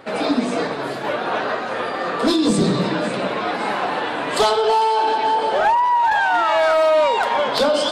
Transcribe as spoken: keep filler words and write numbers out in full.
Easy. Easy.